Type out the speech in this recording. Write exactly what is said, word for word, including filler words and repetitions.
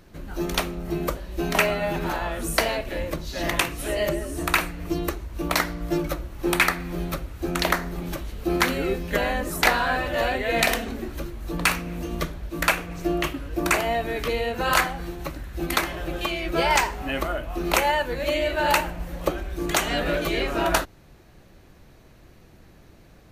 There are second chances. You can start again. Never give up. Never give up. Yeah. Never. Never give up. Never give up.